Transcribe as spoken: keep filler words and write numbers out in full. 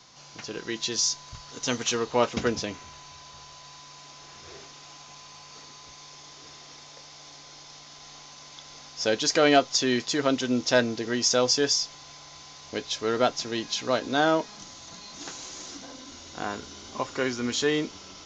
until it reaches the temperature required for printing. So just going up to two hundred ten degrees Celsius, which we're about to reach right now, and off goes the machine.